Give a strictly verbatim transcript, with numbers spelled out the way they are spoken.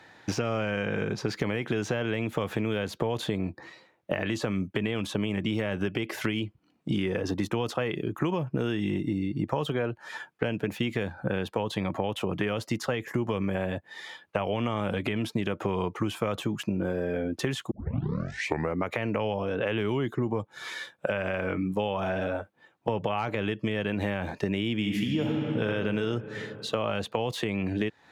så, øh, så skal man ikke lede særlig længe for at finde ud af, at Sporting er ligesom benævnt som en af de her The Big Three, i, altså de store tre klubber nede i, i, i Portugal, blandt Benfica, Sporting og Porto. Det er også de tre klubber, med, der runder gennemsnitter på plus fyrre tusind øh, tilskuere, som er markant over alle øvrige klubber, øh, hvor, øh, hvor Braga er lidt mere den her, den evige fire øh, dernede. Så er Sporting lidt